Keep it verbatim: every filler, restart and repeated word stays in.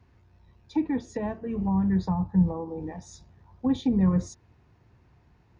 Tigger sadly wanders off in loneliness, wishing there was